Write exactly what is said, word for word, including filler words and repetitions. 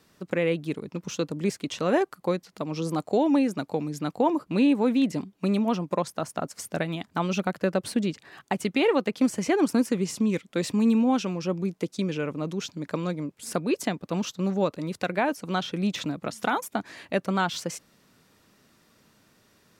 прореагировать. Ну, потому что это близкий человек, какой-то там уже знакомый, знакомый знакомых. Мы его видим. Мы не можем просто остаться в стороне. Нам нужно как-то это обсудить. А теперь вот таким соседом становится весь мир. То есть мы не можем уже быть такими же равнодушными ко многим событиям, потому что, ну вот, они вторгаются в наше личное пространство. Это наш сосед.